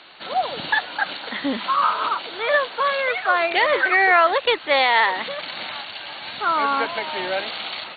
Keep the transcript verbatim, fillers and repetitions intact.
Little firefighter. Good girl. Look at that. Here's a good picture. You ready?